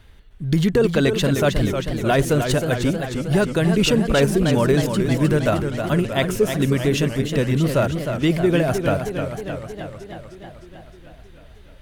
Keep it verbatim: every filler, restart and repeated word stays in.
Digital कलेक्शनसाठी लायसन्सच्या अटी ह्या condition pricing मॉडेल्सची विविधता आणि ॲक्सेस लिमिटेशन इत्यादीनुसार वेगवेगळ्या असतात.